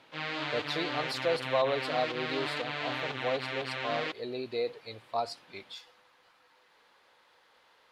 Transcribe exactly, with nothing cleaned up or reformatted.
The three unstressed vowels are reduced and often voiceless or elided in fast speech.